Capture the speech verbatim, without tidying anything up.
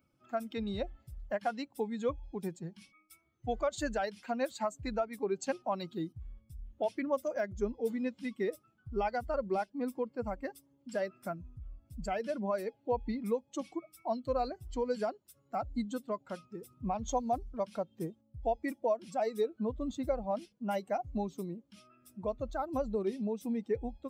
খানকে নিয়ে একাধিক অভিযোগ উঠেছে। প্রকাশ্যে জায়েদ খানের শাস্তির দাবি করেছেন অনেকেই। পপির মতো একজন অভিনেত্রীকে লাগাতার ব্ল্যাকমেল করতে থাকে জায়েদ খান। জায়েদের ভয়ে পপি লোকচক্ষুর অন্তরালে চলে যান তার ইজ্জত রক্ষার্থে, মান সম্মান রক্ষার্থে। পপির পর জায়েদের নতুন শিকার হন নায়িকা মৌসুমী। গত চার মাস ধরেই মৌসুমীকে উক্ত